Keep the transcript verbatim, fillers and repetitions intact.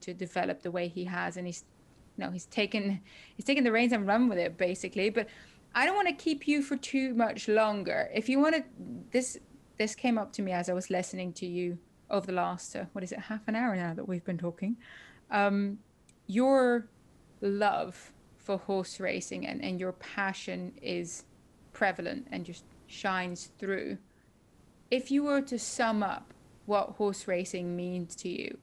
to develop the way he has, and he's, you know, he's taken he's taken the reins and run with it basically. But I don't want to keep you for too much longer. If you want to, this this came up to me as I was listening to you over the last uh, what is it, half an hour now that we've been talking. Um, your love for horse racing and, and your passion is prevalent and just shines through. If you were to sum up what horse racing means to you,